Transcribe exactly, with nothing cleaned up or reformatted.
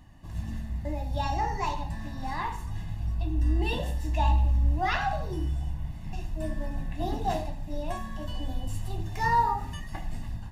When the yellow light appears, it means to get ready. When the green light appears, it means to go.